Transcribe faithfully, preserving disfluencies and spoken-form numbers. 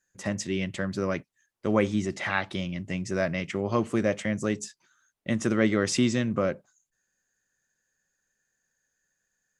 intensity in terms of like the way he's attacking and things of that nature. Well, hopefully that translates into the regular season, but